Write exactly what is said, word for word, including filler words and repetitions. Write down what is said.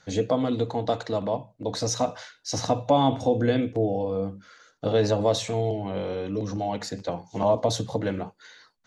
J'ai pas mal de contacts là-bas, donc ça sera, ça sera pas un problème pour euh, réservation, euh, logement, et cetera. On n'aura pas ce problème-là.